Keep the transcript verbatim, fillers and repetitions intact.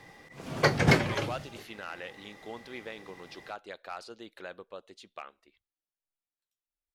Nei quarti di finale gli incontri vengono giocati a casa dei club partecipanti.